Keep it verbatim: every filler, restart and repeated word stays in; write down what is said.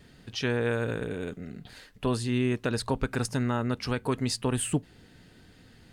че този телескоп е кръстен на, на човек, който ми се стори супер